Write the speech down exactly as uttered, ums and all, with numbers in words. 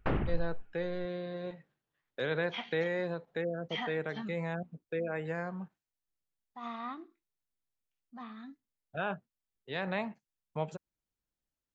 sate, sate, sate, sate daging, sate ayam. Bang, bang, Ah, ya Neng, mau pesan